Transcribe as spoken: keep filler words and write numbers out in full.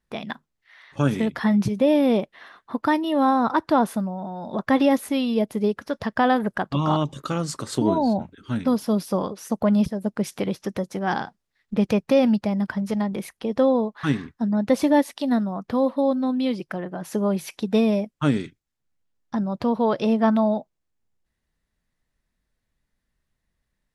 たいな、そういうはい。感じで、他には、あとはその、わかりやすいやつでいくと宝塚とかああ、宝塚そうですよね。も、そうはい。そうそう、そこに所属してる人たちが出てて、みたいな感じなんですけど、はい。あの、私が好きなのは、東宝のミュージカルがすごい好きで、はい。あの、東宝映画の